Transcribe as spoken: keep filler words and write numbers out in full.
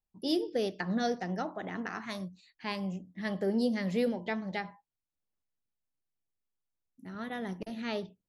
yến về tận nơi tận gốc và đảm bảo hàng hàng hàng tự nhiên, hàng real một trăm phần trăm. Đó, đó là cái hay.